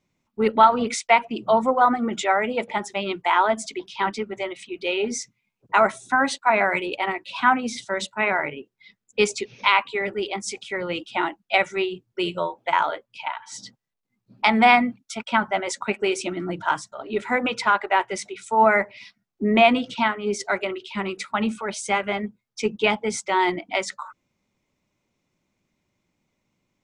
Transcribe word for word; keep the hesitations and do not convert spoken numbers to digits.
We, while we expect the overwhelming majority of Pennsylvania ballots to be counted within a few days, our first priority and our county's first priority is to accurately and securely count every legal ballot cast, and then to count them as quickly as humanly possible. You've heard me talk about this before. Many counties are going to be counting twenty-four seven to get this done as quickly